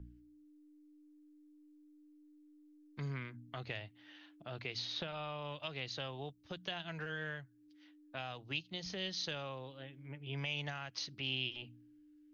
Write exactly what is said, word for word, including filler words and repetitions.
Mm-hmm. Okay. Okay. So okay. So we'll put that under uh, weaknesses. So uh, you may not be